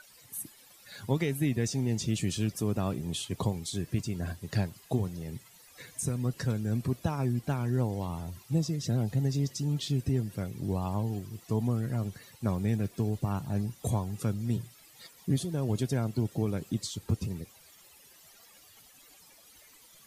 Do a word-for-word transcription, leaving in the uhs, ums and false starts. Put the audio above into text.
我给自己的信念期许是做到饮食控制，毕竟呢，你看过年怎么可能不大鱼大肉啊？那些想想看，那些精致淀粉，哇哦，多么让脑内的多巴胺狂分泌。于是呢，我就这样度过了一直不停的